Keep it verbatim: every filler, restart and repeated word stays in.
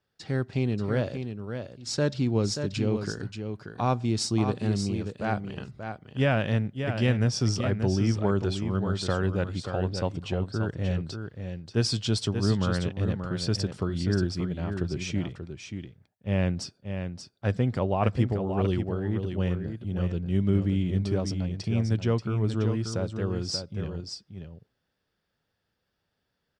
hair painted red. Painted red. He said he was said the Joker. Was the Joker. Obviously, Obviously, the enemy of the Batman. Enemy of Batman. Yeah, and yeah, again, and this is, again, I this believe, is, where I this believe rumor this started rumor that he called himself the Joker, and, Joker, and this is just a rumor, just a and, rumor and it persisted and it for years, for even years, after the even shooting. After the shooting. And and I think a lot of people were really worried really when worried you know when, the new movie you know, the in twenty nineteen, the Joker was released, that there was you know you know